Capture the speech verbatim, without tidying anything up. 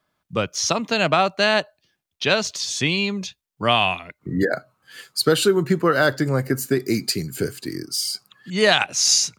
but something about that just seemed wrong. Yeah. Especially when people are acting like it's the eighteen fifties. Yes.